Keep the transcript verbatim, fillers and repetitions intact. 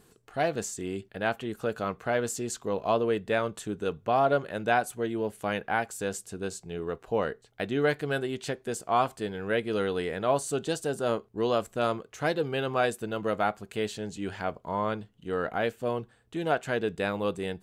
privacy, and after you click on privacy, scroll all the way down to the bottom, and that's where you will find access to this new report. I do recommend that you check this often and regularly, and also just as a rule of thumb, try to minimize the number of applications you have on your iPhone. Do not try to download the